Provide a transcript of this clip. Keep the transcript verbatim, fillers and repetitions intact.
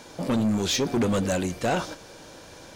On une motion pour demander à l'État